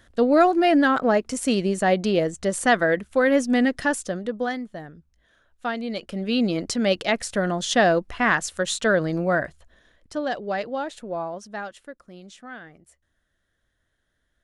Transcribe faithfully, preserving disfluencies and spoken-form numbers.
The world may not like to see these ideas dissevered, for it has been accustomed to blend them, finding it convenient to make external show pass for sterling worth, to let whitewashed walls vouch for clean shrines.